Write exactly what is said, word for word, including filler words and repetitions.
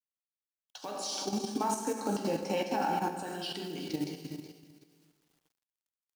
Trotz Strumpfmaske konnte der Täter anhand seiner Stirn identifiziert werden.